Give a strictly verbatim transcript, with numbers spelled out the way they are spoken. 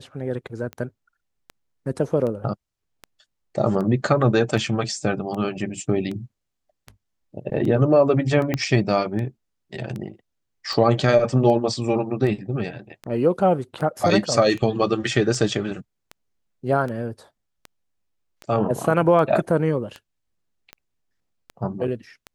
Açmana gerek yok zaten. Metafor olarak. Ha, Tamam, bir Kanada'ya taşınmak isterdim, onu önce bir söyleyeyim. Ee, yanıma alabileceğim üç şeydi abi. Yani şu anki hayatımda olması zorunlu değil, değil mi yani? Ya yok abi ka- sana Sahip sahip kalmış. olmadığım bir şey de seçebilirim. Yani evet. Ya Tamam sana abi. bu Ya hakkı tanıyorlar. Öyle anladım. düşün.